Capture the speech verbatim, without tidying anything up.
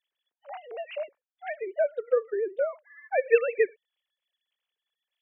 I think that's appropriate, though. I feel like it's